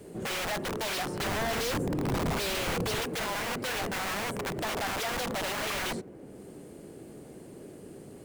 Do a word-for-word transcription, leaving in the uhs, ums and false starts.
datos poblacionales, eh, en este momento las mamás están cambiando por ellos.